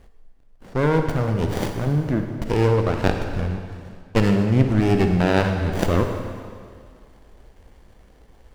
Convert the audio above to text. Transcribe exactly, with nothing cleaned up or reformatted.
Poor Tony, slender tail of a hatman, an inebriated man himself.